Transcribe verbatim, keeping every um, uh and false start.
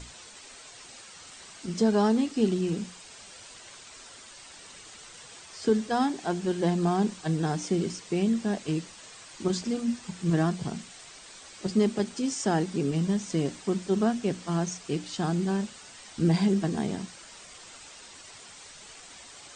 جگانے کے لیے سلطان عبد الرحمن الناصر اسپین کا ایک مسلم حکمراں تھا۔ اس نے پچیس سال کی محنت سے قرطبہ کے پاس ایک شاندار محل بنایا۔